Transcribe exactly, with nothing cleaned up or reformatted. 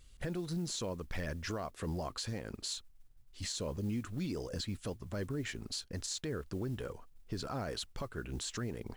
Pendleton saw the pad drop from Locke's hands. He saw the mute wheel as he felt the vibrations and stare at the window, his eyes puckered and straining.